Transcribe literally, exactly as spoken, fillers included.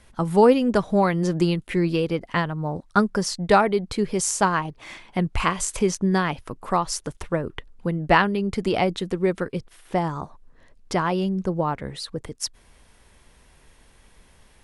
Avoiding the horns of the infuriated animal, Uncas darted to his side and passed his knife across the throat. When bounding to the edge of the river, it fell, dyeing the waters with its